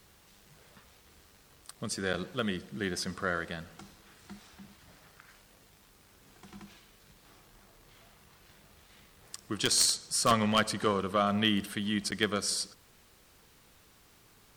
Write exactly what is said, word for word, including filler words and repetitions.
Once you're there, let me lead us in prayer again. We've just sung, Almighty God, of our need for you to give us